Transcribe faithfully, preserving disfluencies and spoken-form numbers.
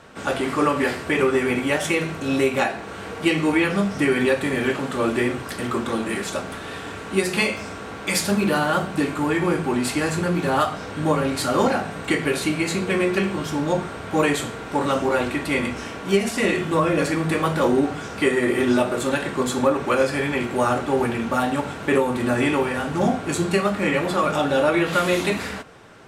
aquí en Colombia, pero debería ser legal y el gobierno debería tener el control de, el control de esta. Y es que esta mirada del código de policía es una mirada moralizadora que persigue simplemente el consumo por eso, por la moral que tiene. Y este no debería ser un tema tabú, que la persona que consuma lo pueda hacer en el cuarto o en el baño, pero donde nadie lo vea. No, es un tema que deberíamos hablar abiertamente.